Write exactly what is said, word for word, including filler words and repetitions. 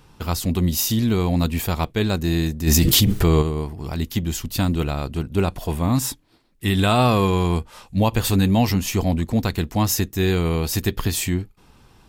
À son domicile, on a dû faire appel à des, des équipes, euh, à l'équipe de soutien de la, de, de la province. Et là, euh, moi personnellement, je me suis rendu compte à quel point c'était, euh, c'était précieux.